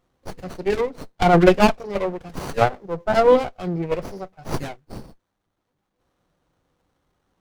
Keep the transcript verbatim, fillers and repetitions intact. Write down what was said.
referiu-nos a obligat a la revocació do Paula en diverses ocasions.